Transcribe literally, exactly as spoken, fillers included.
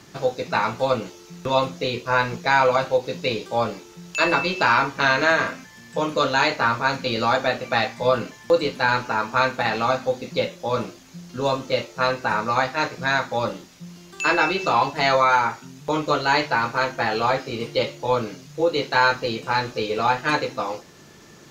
หกสิบสามคนรวม สี่พันเก้าร้อยหกสิบสี่ คนอันดับที่สามฮาน่าคนกดไลค์ สามพันสี่ร้อยแปดสิบแปด คนผู้ติดตาม สามพันแปดร้อยหกสิบเจ็ด คนรวม เจ็ดพันสามร้อยห้าสิบห้า คนอันดับที่สองแพรวาคนกดไลค์ สามพันแปดร้อยสี่สิบเจ็ด คนผู้ติดตาม สี่พันสี่ร้อยห้าสิบสอง